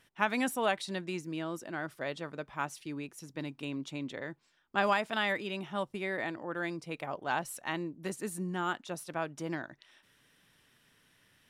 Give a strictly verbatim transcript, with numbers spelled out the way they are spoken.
Having a selection of these meals in our fridge over the past few weeks has been a game changer. My wife and I are eating healthier and ordering takeout less, and this is not just about dinner.